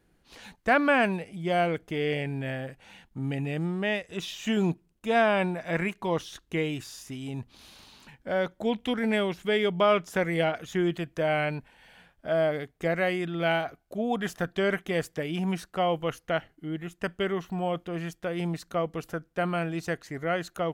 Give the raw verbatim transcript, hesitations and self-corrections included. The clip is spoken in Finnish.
Tämän jälkeen menemme synkkään rikoskeissiin. Kulttuurineuvos Veijo Baltzaria syytetään käräjillä kuudesta törkeästä ihmiskaupasta, yhdestä perusmuotoisesta ihmiskaupasta, tämän lisäksi raiskauksesta,